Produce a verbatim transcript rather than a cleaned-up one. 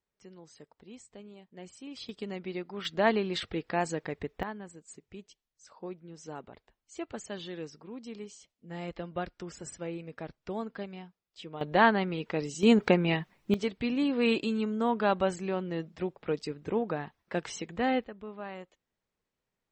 Тянулся к пристани, носильщики на берегу ждали лишь приказа капитана зацепить сходню за борт. Все пассажиры сгрудились на этом борту со своими картонками, чемоданами и корзинками, нетерпеливые и немного обозленные друг против друга, как всегда это бывает